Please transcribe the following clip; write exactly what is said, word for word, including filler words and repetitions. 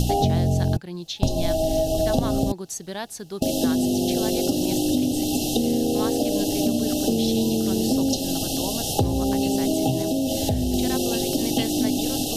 встречаются ограничения. В домах могут собираться до пятнадцати человек вместо тридцати. Маски внутри любых помещений, кроме собственного дома, снова обязательны. Вчера положительный тест на вирус